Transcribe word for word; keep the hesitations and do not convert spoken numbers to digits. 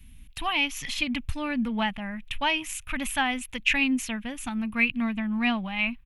Twice she deplored the weather, twice criticized the train service on the Great Northern Railway,